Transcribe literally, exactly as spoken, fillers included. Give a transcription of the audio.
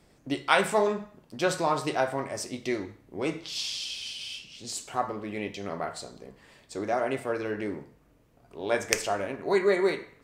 The iPhone just launched the iPhone S E two, which is probably you need to know about something. So without any further ado, let's get started. And wait, wait, wait.